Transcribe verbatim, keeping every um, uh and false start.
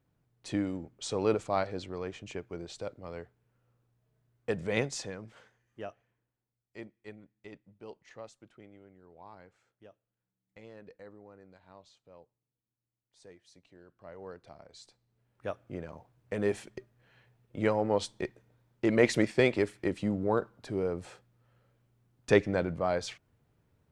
to solidify his relationship with his stepmother, advance him. Yeah. It, it, it built trust between you and your wife. Yep. And everyone in the house felt safe, secure, prioritized. Yep. You know, and if you almost, it, it makes me think if, if you weren't to have taken that advice,